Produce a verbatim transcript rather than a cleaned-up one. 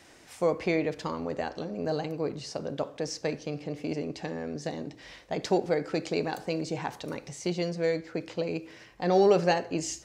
for a period of time without learning the language. So the doctors speak in confusing terms and they talk very quickly about things. You have to make decisions very quickly. And all of that is